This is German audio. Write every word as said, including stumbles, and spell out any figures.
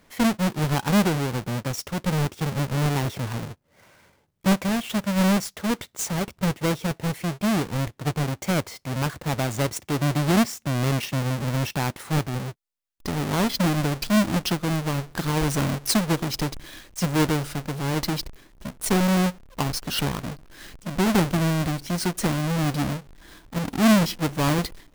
finden ihre Angehörigen das tote Mädchen in einer Leichenhalle. Rita Chakaryanis Tod zeigt, mit welcher Perfidie und Brutalität die Machthaber selbst gegen die jüngsten Menschen in ihrem Staat vorgehen. Der Leichnam der Teenagerin war grausam zugerichtet. Sie wurde vergewaltigt, die Zähne ausgeschlagen. Die Bilder gingen durch die sozialen Medien. Eine ähnliche Gewalt